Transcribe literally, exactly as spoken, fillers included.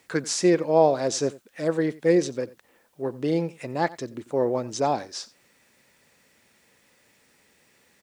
could see it all as if every phase of it were being enacted before one's eyes.